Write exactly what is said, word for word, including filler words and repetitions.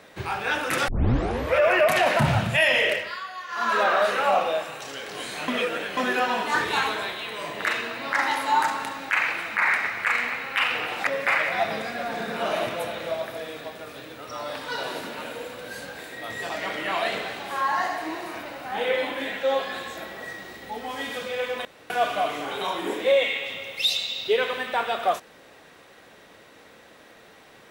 Quiero comentar dos cosas.